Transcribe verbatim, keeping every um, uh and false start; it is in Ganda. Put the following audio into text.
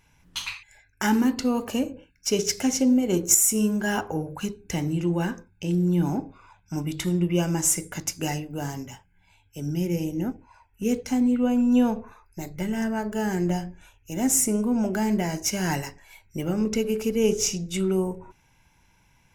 Amatooke kye kika ky'emmere ekisinga okwettanirwa ennyo mu bitundu by'amasekkati ga Uganda. Emmere eno yettanirwa nnyo naddala Abaganda era singa Omuganda akyala ne bamutegekera ekijjulo